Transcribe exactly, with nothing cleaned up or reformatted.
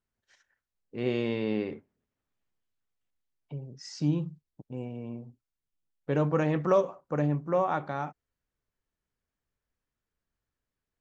Eh, eh, sí, eh, pero por ejemplo, por ejemplo, acá